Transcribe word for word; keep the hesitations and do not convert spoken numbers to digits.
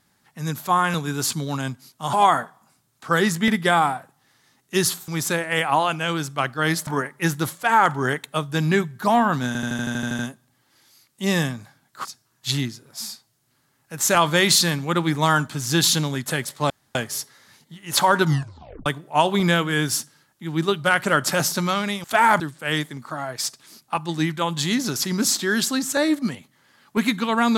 And then finally this morning, a heart, praise be to God, is, we say, hey, all I know is by grace, is the fabric of the new garment in Jesus. At salvation, what do we learn positionally takes place? It's hard to, like, all we know is we look back at our testimony, through faith in Christ. I believed on Jesus. He mysteriously saved me. We could go around the